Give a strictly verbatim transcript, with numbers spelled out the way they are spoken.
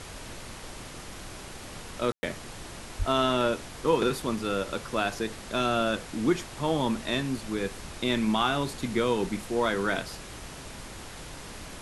Okay. Uh, oh, this one's a, a classic. Uh, which poem ends with, "and miles to go before I rest"?